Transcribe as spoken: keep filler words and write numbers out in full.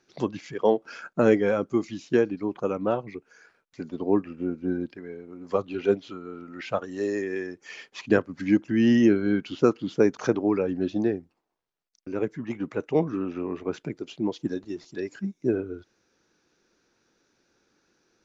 sont différents, un un peu officiel et l'autre à la marge. C'était drôle de, de, de, de voir Diogène se, le charrier, parce qu'il est un peu plus vieux que lui, euh, tout ça, tout ça est très drôle à imaginer. La République de Platon, je, je, je respecte absolument ce qu'il a dit et ce qu'il a écrit. Euh,